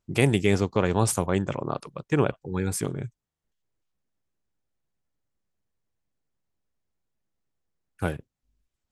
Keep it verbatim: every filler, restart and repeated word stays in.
原理原則から読ませた方がいいんだろうなとかっていうのはやっぱ思いますよね。はい。